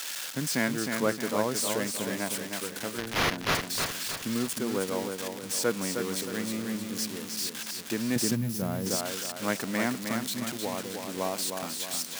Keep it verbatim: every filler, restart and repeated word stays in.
Prince Andrew collected all his strength in an effort to recover his senses. He moved a little, and suddenly there was a ringing in his ears, dimness in his eyes, and like a man plunged into water, he lost consciousness.